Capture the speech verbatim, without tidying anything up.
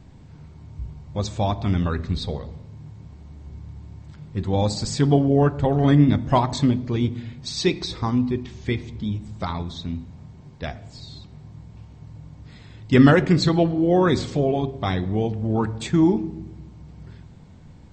was fought on American soil. It was a civil war totaling approximately six hundred fifty thousand deaths. The American Civil War is followed by World War Two,